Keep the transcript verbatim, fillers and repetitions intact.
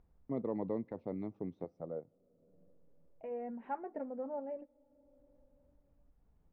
محمد رمضان كفنان في مسلسلات. آه، محمد رمضان والله